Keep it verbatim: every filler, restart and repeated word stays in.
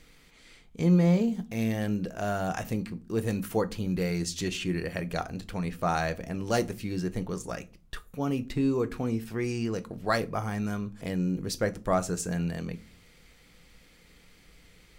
in May, and uh, I think within fourteen days, Just Shoot It had gotten to twenty-five, and Light the Fuse I think was like twenty-two or twenty-three, like right behind them, and Respect the Process and, and make